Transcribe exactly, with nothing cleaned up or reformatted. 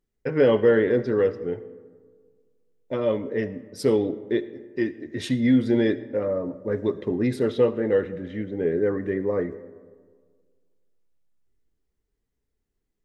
I found very interesting. Um, and so it, it is she using it um like with police or something, or is she just using it in everyday life?